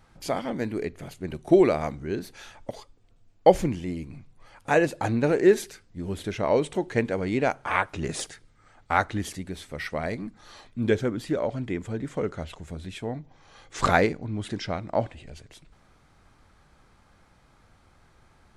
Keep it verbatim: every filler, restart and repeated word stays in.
Sache, wenn du etwas, wenn du Kohle haben willst, auch offenlegen. Alles andere ist, juristischer Ausdruck, kennt aber jeder, Arglist. Arglistiges Verschweigen. Und deshalb ist hier auch in dem Fall die Vollkaskoversicherung frei und muss den Schaden auch nicht ersetzen.